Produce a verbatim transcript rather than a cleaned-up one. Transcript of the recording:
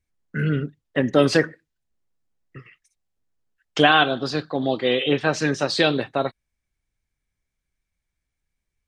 Entonces, claro, entonces como que esa sensación de estar